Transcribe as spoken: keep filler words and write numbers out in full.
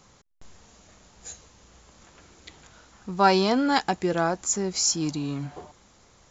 военная операция в сирии